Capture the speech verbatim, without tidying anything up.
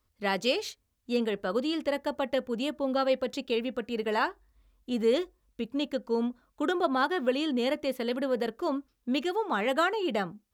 ராஜேஷ், எங்கள் பகுதியில் திறக்கப்பட்ட புதிய பூங்காவைப் பற்றி கேள்விப்பட்டீர்களா? இது பிக்னிக்குக்கும் குடும்பமாக வெளியில் நேரத்தை செலவிடுவதற்கும் மிகவும் அழகான இடம்.